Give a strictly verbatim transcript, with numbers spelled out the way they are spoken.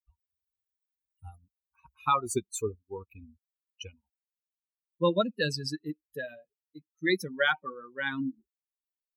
Um, how does it sort of work in general? Well, what it does is it uh, it creates a wrapper around